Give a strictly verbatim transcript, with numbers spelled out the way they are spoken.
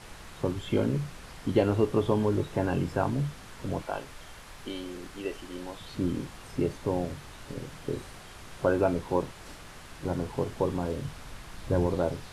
soluciones y ya nosotros somos los que analizamos como tal y, y decidimos si, si esto, eh, pues, cuál es la mejor, la mejor forma de, de abordar